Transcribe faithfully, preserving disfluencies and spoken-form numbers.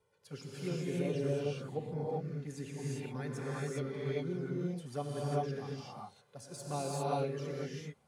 zwischen vielen gesellschaftlichen Gruppen, die sich um die gemeinsame Technologie zusammen mit Deutschland. Das ist mal eine Geschichte.